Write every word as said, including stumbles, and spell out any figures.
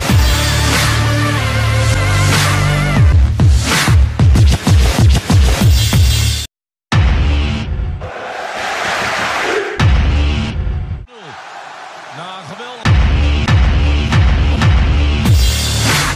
Na geweldig.